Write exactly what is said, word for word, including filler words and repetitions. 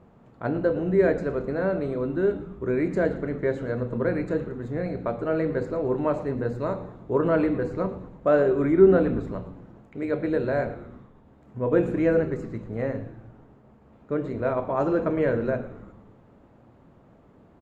அந்த முந்தைய ஆட்சியில் பார்த்தீங்கன்னா நீங்கள் வந்து ஒரு ரீசார்ஜ் பண்ணி பேசணும், இரநூத்தம்பது ரூபாய் ரீசார்ஜ் பண்ணி பேசிங்கன்னா நீங்கள் பத்து நாள்லையும் பேசலாம், ஒரு மாதத்துலையும் பேசலாம், ஒரு நாள்லையும் பேசலாம், ப ஒரு இருபது நாள்லையும் பேசலாம். இன்றைக்கி அப்படி இல்லைல்ல, மொபைல் ஃப்ரீயாக தானே பேசிகிட்டு இருக்கீங்க, கவனிச்சிங்களா? அப்போ அதில் கம்மியாகுதுல்ல.